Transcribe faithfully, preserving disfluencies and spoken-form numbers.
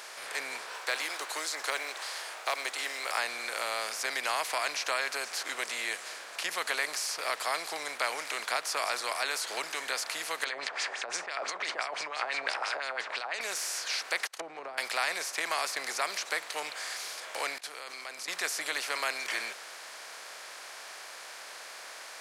in Berlin begrüßen können, haben mit ihm ein äh, Seminar veranstaltet über die Kiefergelenkserkrankungen bei Hund und Katze, also alles rund um das Kiefergelenk. Das ist ja wirklich auch nur ein äh, kleines Spektrum oder ein kleines Thema aus dem Gesamtspektrum. Und äh, man sieht es sicherlich, wenn man den